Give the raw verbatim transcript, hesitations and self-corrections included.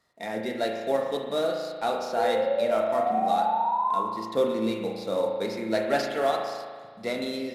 And I did like four khutbahs outside in our parking lot, uh, which is totally legal. So basically like restaurants, Denny's,